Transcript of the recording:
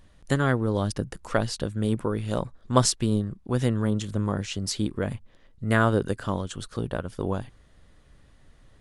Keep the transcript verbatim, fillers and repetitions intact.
Then I realized that the crest of Maybury Hill must be in, within range of the Martian's heat ray, now that the college was cleared out of the way.